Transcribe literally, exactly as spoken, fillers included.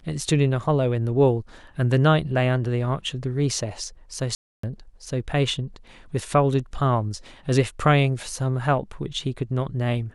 It stood in a hollow in the wall, and the knight lay under the arch of the recess, so silent, so patient, with folded palms, as if praying for some help which he could not name.